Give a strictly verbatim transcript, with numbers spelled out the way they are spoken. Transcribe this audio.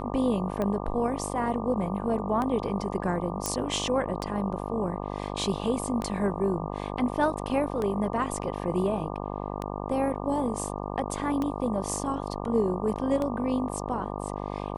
being from the poor, sad woman who had wandered into the garden so short a time before, she hastened to her room and felt carefully in the basket for the egg. There it was, a tiny thing of soft blue with little green spots.